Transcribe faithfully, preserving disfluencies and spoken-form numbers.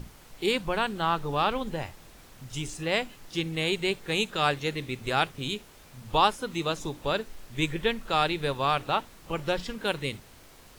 एह् बड़ा नागवार होंदा ऐ जिसलै चेन्नई दे केईं कालजें दे विद्यार्थी बस्स दिवस उप्पर विघटनकारी ब्यहार दा प्रदर्शन करदे न।